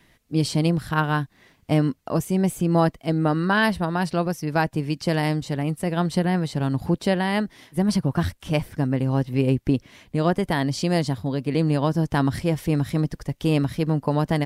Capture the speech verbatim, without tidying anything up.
ישנים חרה, הם עושים משימות, הם ממש ממש לא בסביבה הטבעית שלהם, של האינסטגרם שלהם ושל הנוחות שלהם. זה מה שכל כך כיף גם בלראות וי איי פי. לראות את האנשים האלה שאנחנו רגילים לראות אותם הכי יפים, הכי מתוקתקים, הכי במקומות